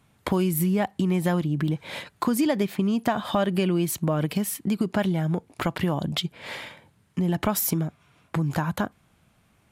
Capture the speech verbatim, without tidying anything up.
poesia inesauribile. Così l'ha definita Jorge Luis Borges, di cui parliamo proprio oggi. Nella prossima puntata